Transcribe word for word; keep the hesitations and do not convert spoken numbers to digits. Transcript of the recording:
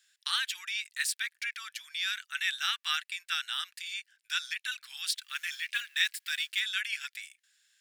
આ જોડી એસ્પેક્ટ્રિટો જુનિયર અને લા પાર્કિન્તા નામથી ધ લિટલ ઘોસ્ટ અને લિટલ ડેથ તરીકે લડી હતી.